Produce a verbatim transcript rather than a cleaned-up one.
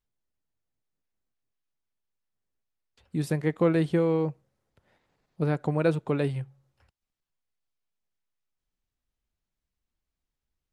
¿Y usted en qué colegio, o sea, cómo era su colegio?